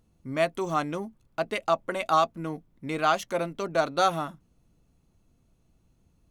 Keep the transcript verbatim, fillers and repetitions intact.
ਮੈਂ ਤੁਹਾਨੂੰ ਅਤੇ ਆਪਣੇ ਆਪ ਨੂੰ ਨਿਰਾਸ਼ ਕਰਨ ਤੋਂ ਡਰਦਾ ਹਾਂ।